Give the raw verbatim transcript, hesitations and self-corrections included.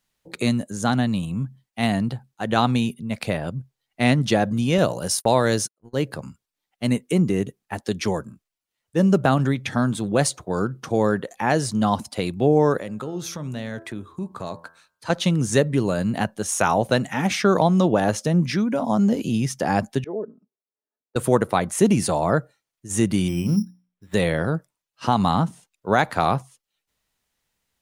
in Zananim and Adami Nekeb and Jabneel as far as Lakum, and it ended at the Jordan. Then the boundary turns westward toward Aznoth Tabor and goes from there to Hukok, touching Zebulun at the south and Asher on the west and Judah on the east at the Jordan. The fortified cities are Ziddim, Zer, Hamath, Rakath,